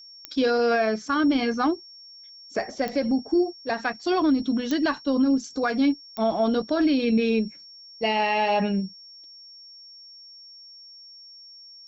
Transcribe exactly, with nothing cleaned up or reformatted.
qui a cent maisons, ça, ça fait beaucoup. La facture, on est obligé de la retourner aux citoyens. On n'a pas les... les la,